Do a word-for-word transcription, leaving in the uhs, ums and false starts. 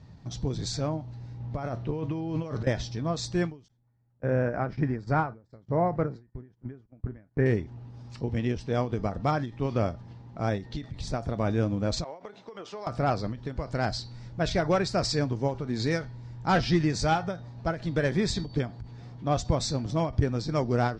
exposição para todo o Nordeste. Nós temos é, agilizado essas obras e por isso mesmo cumprimentei o ministro Helder Barbalho e toda a equipe que está trabalhando nessa obra, que começou lá atrás, há muito tempo atrás, mas que agora está sendo, volto a dizer, agilizada para que em brevíssimo tempo nós possamos não apenas inaugurar